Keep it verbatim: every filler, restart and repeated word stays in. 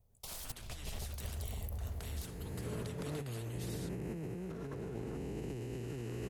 Un de piéger ce dernier, la paix surtout que l'épée de Brennus.